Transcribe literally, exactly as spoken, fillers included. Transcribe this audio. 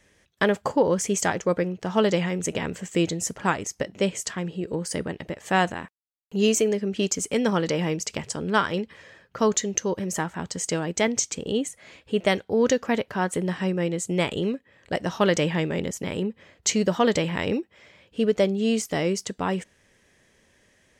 And of course, he started robbing the holiday homes again for food and supplies, but this time he also went a bit further. Using the computers in the holiday homes to get online, Colton taught himself how to steal identities. He'd then order credit cards in the homeowner's name, like the holiday homeowner's name, to the holiday home. He would then use those to buy